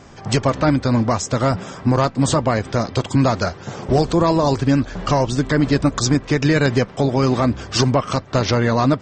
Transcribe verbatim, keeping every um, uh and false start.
департаментінің бастығы Мұрат Мұсабаевты тұтқындады. Ол туралы алдымен Қауіпсіздік комитетінің қызметкерлері деп қол қойылған жұмбақ хатта жарияланып,